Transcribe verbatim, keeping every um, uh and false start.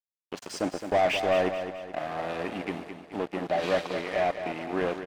just a simple flashlight. Uh, you can look in directly at the rib